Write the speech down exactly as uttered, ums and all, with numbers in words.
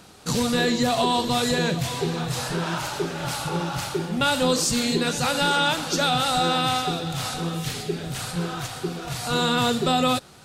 خونه ی آقای منو سینه زنم کرد برای